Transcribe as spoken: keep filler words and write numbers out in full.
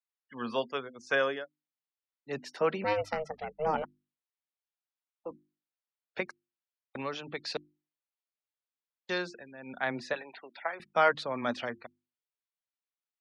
resulted in failure? It's thirty-nine sensitive. No, no. Pix conversion pixel. And then I'm selling through Thrive cards on my Thrive card.